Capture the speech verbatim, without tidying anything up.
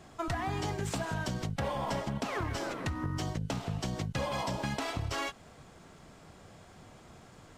I'm riding in the sun.